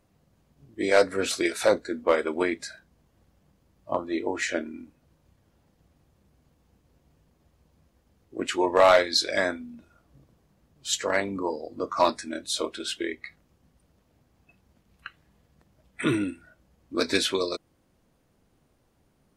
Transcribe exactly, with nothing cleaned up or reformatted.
be adversely affected by the weight of the ocean, which will rise and strangle the continent, so to speak. But this will